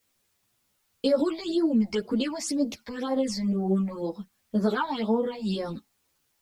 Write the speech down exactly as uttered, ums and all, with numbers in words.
Iɣull-iyi umeddakel-iw asmi d-wwiɣ arraz n wunuɣ, dɣa iɣurr-iyi.